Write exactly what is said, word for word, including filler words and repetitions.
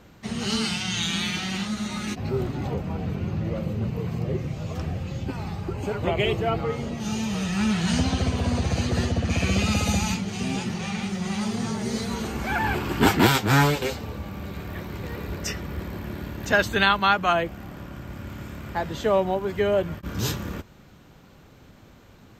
Okay, Jumper. Testing out my bike. Had to show him what was good.